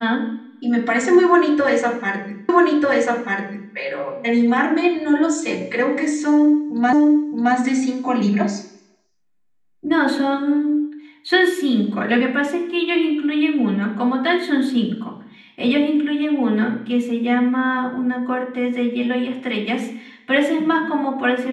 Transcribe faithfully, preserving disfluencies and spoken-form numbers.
Y me parece muy bonito esa parte, muy bonito esa parte, pero de animarme no lo sé, creo que son más, más de cinco libros. No, son, son cinco. Lo que pasa es que ellos incluyen uno, como tal son cinco. Ellos incluyen uno que se llama Una corte de hielo y estrellas, pero ese es más como por decir